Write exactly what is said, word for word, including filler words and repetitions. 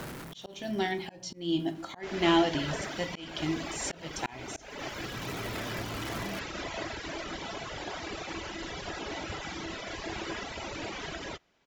Children learn how to name cardinalities that they can cividize.